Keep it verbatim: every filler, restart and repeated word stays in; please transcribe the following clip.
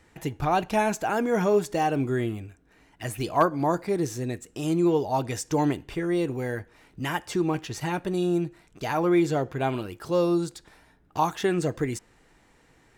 Podcast, I'm your host, Adam Green. As the art market is in its annual August dormant period where not too much is happening, galleries are predominantly closed, auctions are pretty